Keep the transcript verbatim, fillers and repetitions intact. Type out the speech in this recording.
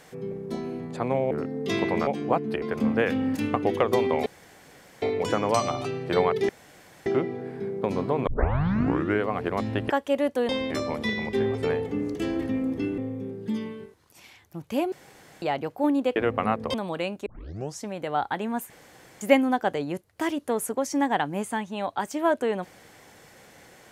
茶のことな輪って言ってるので、まあ、ここからどんどんお茶の輪が広がっていく、どんどんどんどん輪が広がっていくかけるというふうに思っていますね。テーマや旅行に出るのも連休楽しみではあります。自然の中でゆったりと過ごしながら名産品を味わうというの